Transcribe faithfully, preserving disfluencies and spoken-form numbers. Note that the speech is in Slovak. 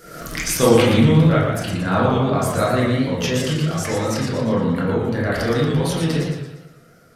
Stovky minút praktických návodov a stratégií od českých a slovenských odborníkov, vďaka ktorým posuniete